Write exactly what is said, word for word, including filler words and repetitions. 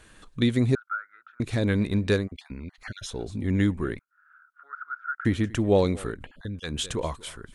leaving his baggage and cannon in Dennington Castle near Newbury, forthwith retreated to Wallingford and thence to Oxford.